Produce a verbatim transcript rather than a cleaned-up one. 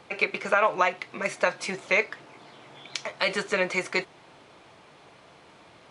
like it because I don't like my stuff too thick. It just didn't taste good.